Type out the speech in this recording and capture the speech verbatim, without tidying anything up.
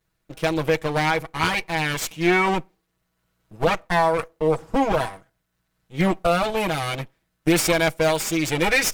Ken LaVicka Live. I ask you, what are or who are you all in on this N F L season? It is